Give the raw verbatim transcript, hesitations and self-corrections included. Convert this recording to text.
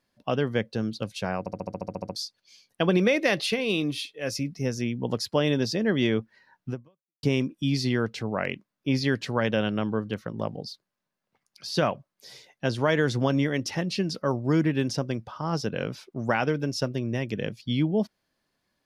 other victims of child abuse. And when he made that change, as he as he will explain in this interview, the book became easier to write, easier to write on a number of different levels. So, as writers, when your intentions are rooted in something positive rather than something negative, you will